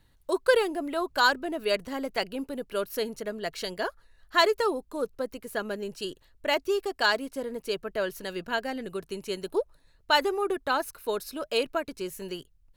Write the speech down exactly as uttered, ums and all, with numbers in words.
ఉక్కు రంగంలో కార్బన వ్యర్థాల తగ్గింపును ప్రోత్సహించడం లక్ష్యంగా హరిత ఉక్కు ఉత్పత్తికి సంబంధించి ప్రత్యేక కార్యాచరణ చేపట్టవలసిన విభాగాలను గుర్తించేందుకు పదమూడు టాస్క్ ఫోర్స్లు ఏర్పాటు చేసింది.